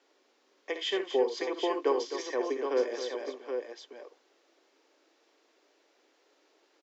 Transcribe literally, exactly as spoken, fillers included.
Action for Singapore Dogs is helping her as well.